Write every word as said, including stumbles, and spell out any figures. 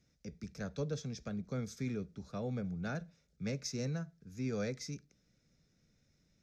επικρατώντας τον ισπανικό εμφύλιο του Χαούμε Μουνάρ με έξι ένα, δύο έξι.